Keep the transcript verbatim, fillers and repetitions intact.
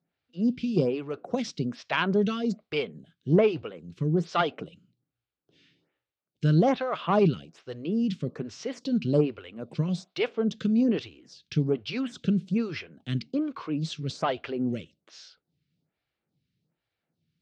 E P A requesting standardized bin labeling for recycling. The letter highlights the need for consistent labeling across different communities to reduce confusion and increase recycling rates.